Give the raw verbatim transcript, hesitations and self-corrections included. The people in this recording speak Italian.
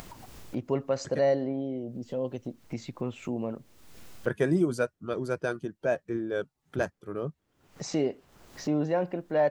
I polpastrelli, perché... diciamo che ti, ti si consumano. Perché lì usa, usate anche il, pe- il plettro, no? Sì, si usi anche il plettro.